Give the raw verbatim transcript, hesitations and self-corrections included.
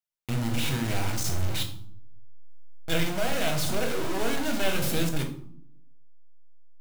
in your curiosity. Now you might ask, what, what are the metaphysics